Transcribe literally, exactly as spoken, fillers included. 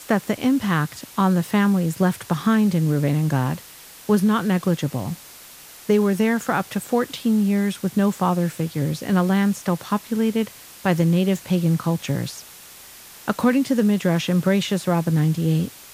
that the impact on the families left behind in Reuven was not negligible. They were there for up to fourteen years with no father figures in a land still populated by the native pagan cultures. According to the Midrash in Bereshis Rabbah ninety-eight,